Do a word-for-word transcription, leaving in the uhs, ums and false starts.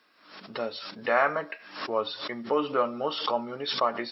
Thus, Diamete was imposed on most Communist parties